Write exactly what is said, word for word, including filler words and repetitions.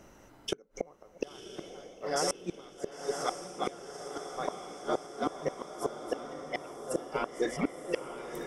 to the point of dying. I see myself like, like, like, like, like, like, like, like, like,